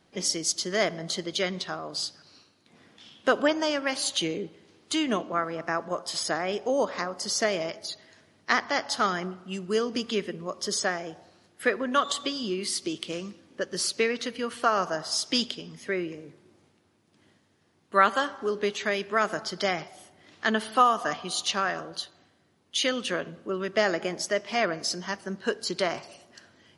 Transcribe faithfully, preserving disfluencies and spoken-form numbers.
This is to them and to the Gentiles. But when they arrest you, do not worry about what to say or how to say it. At that time you will be given what to say, for it will not be you speaking, but the Spirit of your Father speaking through you. Brother will betray brother to death, and a father his child. Children will rebel against their parents and have them put to death.